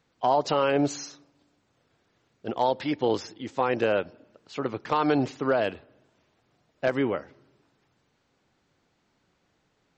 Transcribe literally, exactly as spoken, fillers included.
all times and all peoples, you find a sort of a common thread everywhere.